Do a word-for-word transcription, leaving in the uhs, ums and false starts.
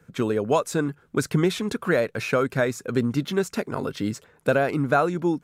Julia Watson was commissioned to create a showcase of Indigenous technologies that are invaluable